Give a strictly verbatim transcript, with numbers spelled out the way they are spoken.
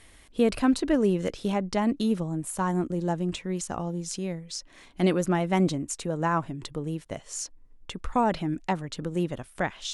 He had come to believe that he had done evil in silently loving Teresa all these years, and it was my vengeance to allow him to believe this, to prod him ever to believe it afresh.